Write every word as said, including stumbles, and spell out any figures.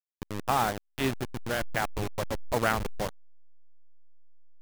high is the draft capital around the corner.